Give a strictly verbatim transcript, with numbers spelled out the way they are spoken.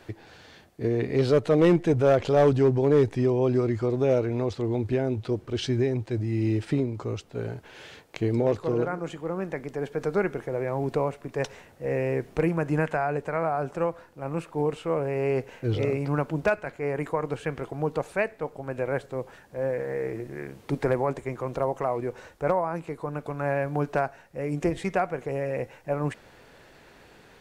Eh, esattamente da Claudio Olbonetti io voglio ricordare il nostro compianto presidente di Fincost, eh, che è morto... Ricorderanno sicuramente anche i telespettatori perché l'abbiamo avuto ospite eh, prima di Natale, tra l'altro, l'anno scorso, e, esatto. e in una puntata che ricordo sempre con molto affetto, come del resto eh, tutte le volte che incontravo Claudio, però anche con, con eh, molta eh, intensità, perché erano usciti